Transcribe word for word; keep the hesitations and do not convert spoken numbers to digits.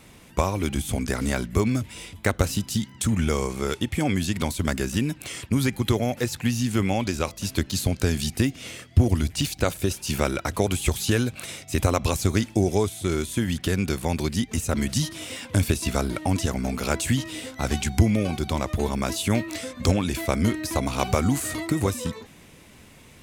parle de son dernier album Capacity to Love. Et puis en musique dans ce magazine, nous écouterons exclusivement des artistes qui sont invités pour le Tifta Festival à Cordes-sur-Ciel. C'est à la brasserie Oros ce week-end, vendredi et samedi. Un festival entièrement gratuit avec du beau monde dans la programmation, dont les fameux Samara Balouf que voici.